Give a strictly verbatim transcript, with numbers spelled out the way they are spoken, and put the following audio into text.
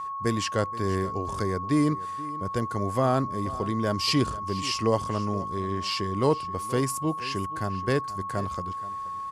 בלשכת עורכי הדין, ואתם כמובן יכולים להמשיך ולשלוח לנו שאלות בפייסבוק של כאן ב' וכאן חדשות.